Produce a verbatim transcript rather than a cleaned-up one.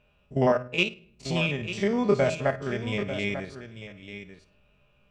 who are eighteen and two, the best record in the N B A this